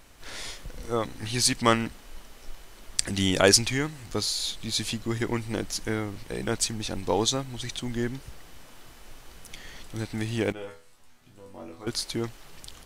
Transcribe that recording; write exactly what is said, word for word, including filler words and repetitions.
Ja, hier sieht man die Eisentür, was diese Figur hier unten als, äh, erinnert ziemlich an Bowser, muss ich zugeben. Dann hätten wir hier eine die normale Holztür.